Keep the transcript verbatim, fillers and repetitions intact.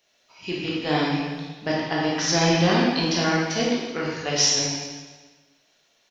he began, but Alexander interrupted ruthlessly.